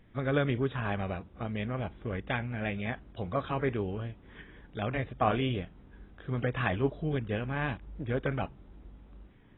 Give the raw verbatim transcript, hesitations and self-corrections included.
มันก็เริ่มมีผู้ชายมาแบบมาเม้นว่าแบบสวยจังอะไรเงี้ยผมก็เข้าไปดูแล้วในสตอรี่อ่ะคือมันไปถ่ายรูปคู่กันเยอะมากเยอะจนแบบ